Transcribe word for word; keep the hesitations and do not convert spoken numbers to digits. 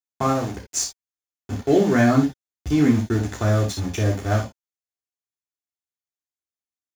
pilots, and all round, peering through the clouds and jagged valleys.